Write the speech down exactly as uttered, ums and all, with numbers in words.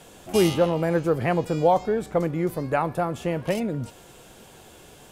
General Manager of Hamilton Walkers, coming to you from downtown Champaign. And